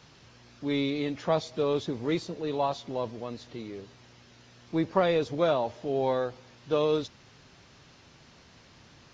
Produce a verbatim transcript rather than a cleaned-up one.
We entrust those who've recently lost loved ones to you. We pray as well for those